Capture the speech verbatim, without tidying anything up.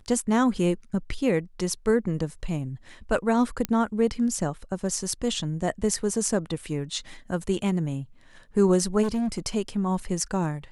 Just now he appeared disburdened of pain, but Ralph could not rid himself of a suspicion that this was a subterfuge of the enemy, who was waiting to take him off his guard.